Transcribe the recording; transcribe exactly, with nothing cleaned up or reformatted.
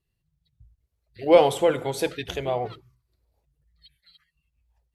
Ouais, en soi, le concept est très marrant.